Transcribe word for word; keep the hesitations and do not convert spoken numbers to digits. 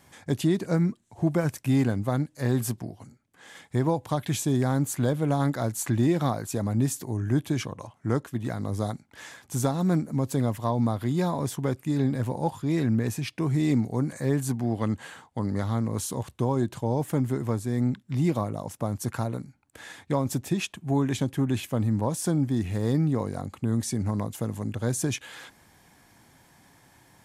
Et geht um Hubert Gehlen van Elseburen. Er war praktisch sehr ganz Leben lang als Lehrer, als Germanist o Lüttich oder Löck, wie die anderen sagen. Zusammen mit seiner Frau Maria aus Hubert Gehlen er war auch regelmäßig daheim und Elseburen. Und wir haben uns auch da getroffen, für über seine Lehrerlaufbahn zu kallen. Ja, und zu Tisch wollte ich natürlich von ihm wissen, wie hen, ja, ja, neunzehnhundertfünfunddreißig,